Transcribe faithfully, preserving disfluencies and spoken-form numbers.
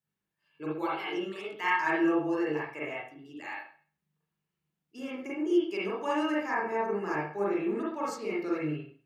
lo cual alimenta al lobo de la creatividad. Y entendí que no puedo dejarme abrumar por el uno por ciento de mi